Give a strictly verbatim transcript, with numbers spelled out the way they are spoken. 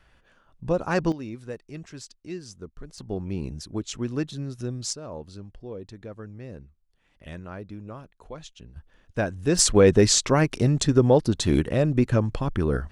But I believe that interest is the principal means which religions themselves employ to govern men, and I do not question that this way they strike into the multitude and become popular.